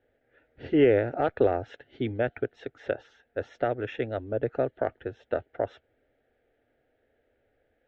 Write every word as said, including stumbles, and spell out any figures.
Here, at last, he met with success, establishing a medical practice that prospered.